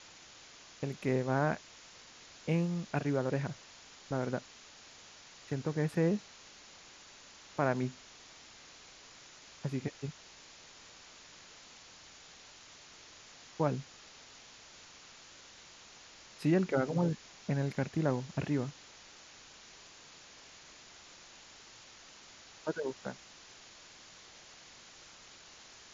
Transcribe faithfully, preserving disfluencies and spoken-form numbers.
El que va en arriba de la oreja, la verdad. Siento que ese es para mí. Así que sí. ¿Cuál? Sí, el que va como el- en el cartílago, arriba. ¿Cuál te gusta?